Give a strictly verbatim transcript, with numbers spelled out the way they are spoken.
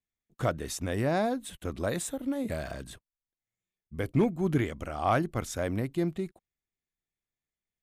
Kad es neēdzu, tad lai es ar neēdzu. Bet nu gudrie brāļi par saimniekiem tiku.